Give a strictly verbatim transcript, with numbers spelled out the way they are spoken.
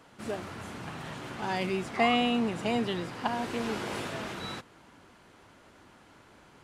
So, all right, he's paying. His hands are in his pocket.